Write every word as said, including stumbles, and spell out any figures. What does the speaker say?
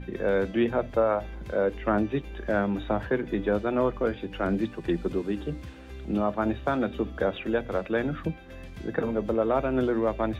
دوی حتی ترانزیت مسافر اجازه نه ورکول چې ترانزیت وکړي په دوبۍ کې. نو افغانستان نه څوک استرالیا ته راتلای نشو ځکه موږ بل لار نه لرو. افغانستان